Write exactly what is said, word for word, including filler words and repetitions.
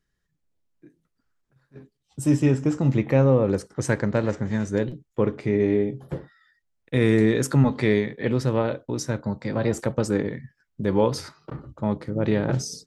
Sí, sí, es que es complicado las, o sea, cantar las canciones de él porque eh, es como que él usa, va- usa como que varias capas de, de voz, como que varias